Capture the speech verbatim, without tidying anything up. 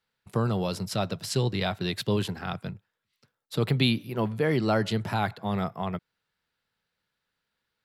Verna was inside the facility after the explosion happened. So it can be, you know, very large impact on a on a